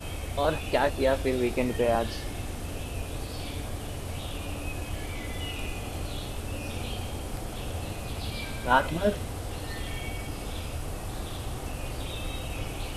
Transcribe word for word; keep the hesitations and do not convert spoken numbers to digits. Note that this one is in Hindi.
और क्या किया फिर वीकेंड पे आज? रात भर?